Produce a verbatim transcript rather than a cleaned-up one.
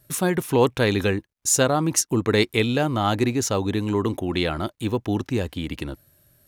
Certified floor ടൈലുകൾ, ceramics ഉൾപ്പെടെ എല്ലാ നാഗരിക സൗകര്യങ്ങളോടും കൂടിയാണ് ഇവ പൂർത്തിയാക്കിയിരിക്കുന്നത്.